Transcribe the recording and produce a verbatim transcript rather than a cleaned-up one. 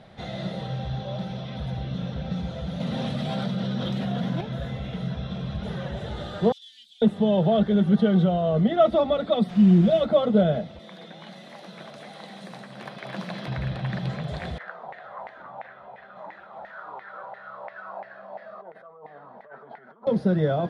Państwo, walkę zwycięża Mirosław Markowski, Leokordę. Serię A.